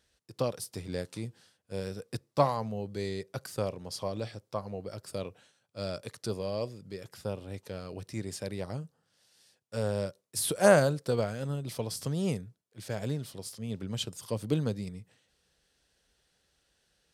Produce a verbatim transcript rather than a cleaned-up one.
إطار استهلاكي، اتطعموا بأكثر مصالح، اتطعموا بأكثر اكتظاظ، بأكثر هيك وتيرة سريعة. السؤال تبعي أنا الفلسطينيين الفاعلين الفلسطينيين بالمشهد الثقافي بالمدينة،